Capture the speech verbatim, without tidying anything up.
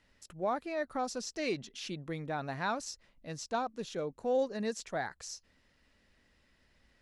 Walking across a stage, she'd bring down the house and stop the show cold in its tracks.